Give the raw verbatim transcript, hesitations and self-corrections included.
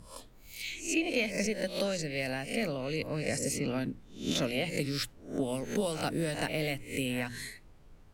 Siinäkin ehkä sitten toisen vielä, että kello oli oikeasti silloin, se oli ehkä just puol, puolta yötä elettiin ja